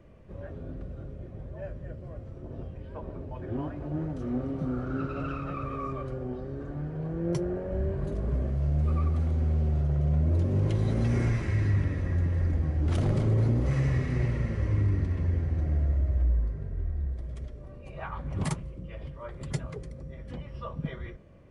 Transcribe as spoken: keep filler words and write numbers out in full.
Stop and modify.